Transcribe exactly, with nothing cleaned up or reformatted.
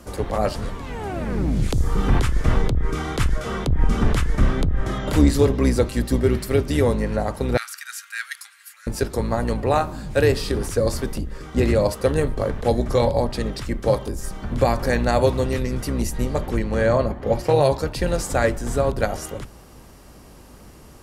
To vážne. Ako izvor blizak youtuberu tvrdi, on je nakon raskida sa devojkom influencerkom Manjom Bla rešio da se osveti jer je ostavljen pa je povukao očajnički potez. Baka je navodno njen intimni snimak koji mu je ona poslala okačio na sajt za odrasle.